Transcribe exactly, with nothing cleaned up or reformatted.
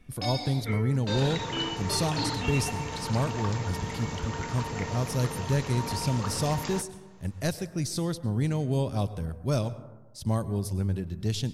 For all things merino wool, from socks to basically, Smart Wool has been keeping people comfortable outside for decades with some of the softest and ethically sourced merino wool out there. Well, Smart Wool's limited edition